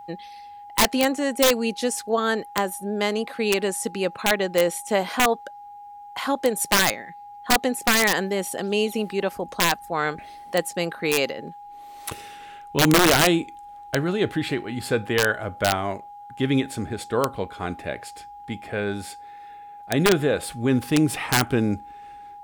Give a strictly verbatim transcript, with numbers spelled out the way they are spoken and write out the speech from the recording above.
At the end of the day, we just want as many creatives to be a part of this to help help inspire, help inspire on this amazing, beautiful platform that's been created. Well, Marie, I, I really appreciate what you said there about giving it some historical context, because I know this, when things happen